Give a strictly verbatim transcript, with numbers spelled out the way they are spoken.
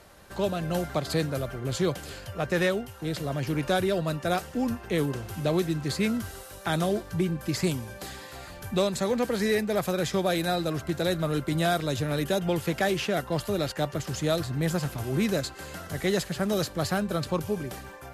coma nou per cent de la població. La T deu, que és la majoritària, augmentarà un euro, de vuit coma vint-i-cinc a nou coma vint-i-cinc. Doncs, segons el president de la Federació Veïnal de l'Hospitalet, Manuel Piñar, la Generalitat vol fer caixa a costa de les capes socials més desafavorides, aquelles que s'han de desplaçar en transport públic.